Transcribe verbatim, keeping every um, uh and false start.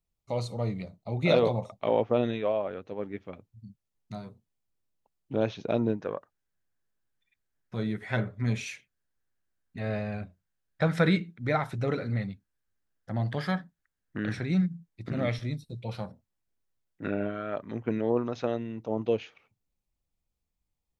خلاص قريب يعني، او جه ايوه، يعتبر. هو فعلا ي- اه يعتبر جه فعلا. ايوه. ماشي، اسألني انت بقى. طيب حلو ماشي. آه. كم فريق بيلعب في الدوري الالماني؟ تمنتاشر، مم. عشرين، مم. اتنين وعشرين، ستاشر؟ آه ممكن نقول مثلا تمنتاشر.